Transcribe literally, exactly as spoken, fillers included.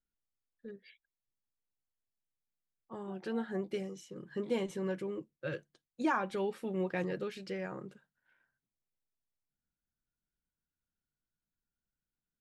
对，哦，真的很典型，很典型的中呃亚洲父母，感觉都是这样的。